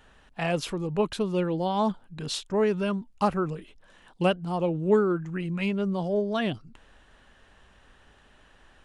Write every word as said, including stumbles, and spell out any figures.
As for the books of their law, destroy them utterly. Let not a word remain in the whole land.